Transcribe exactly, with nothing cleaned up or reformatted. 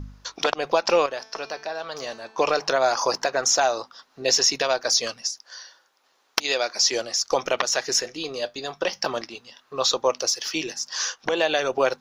Duerme cuatro horas, trota cada mañana, corre al trabajo, está cansado, necesita vacaciones. Pide vacaciones, compra pasajes en línea, pide un préstamo en línea, no soporta hacer filas, vuela al aeropuerto.